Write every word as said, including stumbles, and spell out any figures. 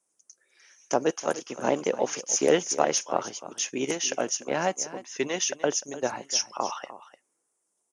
Damit war die Gemeinde offiziell zweisprachig mit Schwedisch als Mehrheits- und Finnisch als Minderheitssprache.